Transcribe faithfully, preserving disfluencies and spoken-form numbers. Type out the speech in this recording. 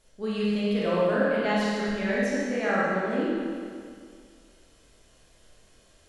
Will you think it over and ask your parents if they are willing?